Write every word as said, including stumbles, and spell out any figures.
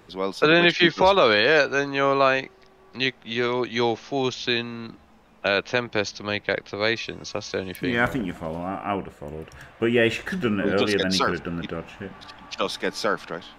as well. So but then if you follow it, then you're like, you you're you're forcing uh, Tempest to make activations. That's the only thing. Yeah, I think you follow. I, I would have followed. But yeah, she could have done it we'll earlier. Then he could have done the dodge. Yeah. Just get surfed, right?